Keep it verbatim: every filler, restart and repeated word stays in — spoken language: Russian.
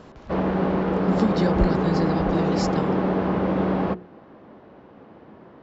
выйди обратно из этого плейлиста